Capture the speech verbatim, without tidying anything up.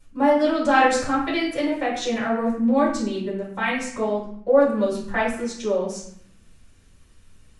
My little daughter's confidence and affection are worth more to me than the finest gold or the most priceless jewels.